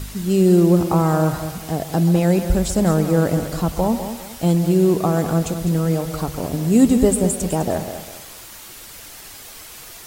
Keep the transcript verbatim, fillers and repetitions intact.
you are a, a married person or you're in a couple and you are an entrepreneurial couple and you do business together,